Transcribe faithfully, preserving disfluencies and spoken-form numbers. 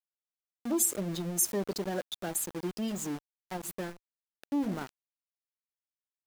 This engine was further developed by Sir Willie Deasy as the Puma.